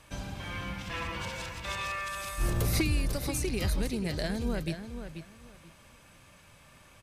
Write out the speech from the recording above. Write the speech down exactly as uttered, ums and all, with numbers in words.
في تفاصيل أخبارنا الآن وبالتالي